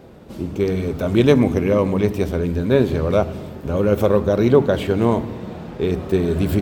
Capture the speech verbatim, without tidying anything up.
y que también le hemos generado molestias a la Intendencia, ¿verdad? La obra del ferrocarril ocasionó este, dificultades.